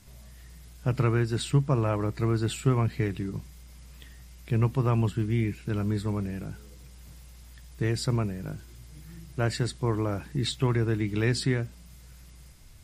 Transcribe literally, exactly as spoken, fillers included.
a través de su palabra, a través de su evangelio, que no podamos vivir de la misma manera, de esa manera. Gracias por la historia de la iglesia.